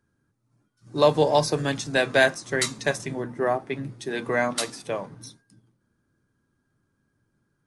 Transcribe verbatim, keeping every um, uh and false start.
Lovell also mentioned that bats during testing were dropping to the ground like stones.